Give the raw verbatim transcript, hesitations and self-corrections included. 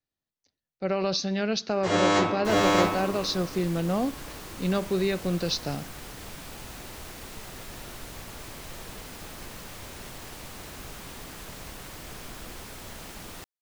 Però la senyora estava preocupada pel retard del seu fill menor i no podia contestar.